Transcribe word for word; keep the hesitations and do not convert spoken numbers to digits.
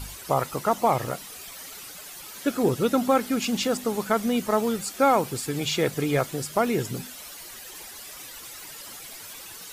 Парк Кокопарра. Так вот, в этом парке очень часто в выходные проводят скауты, совмещая приятное с полезным.